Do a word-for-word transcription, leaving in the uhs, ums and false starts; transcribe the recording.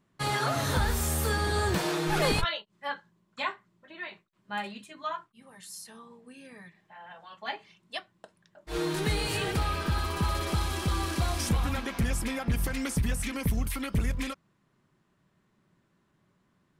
Honey, uh, yeah? What are you doing? My YouTube vlog? You are so weird. Uh, wanna play? Yep. Stepping at the place, me a defend me space, give me food for me plate, me no